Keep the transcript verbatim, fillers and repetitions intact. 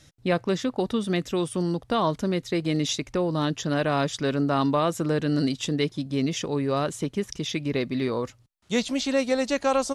Yaklaşık otuz metre uzunlukta altı metre genişlikte olan çınar ağaçlarından bazılarının içindeki geniş oyuğa sekiz kişi girebiliyor. Geçmiş ile gelecek arasında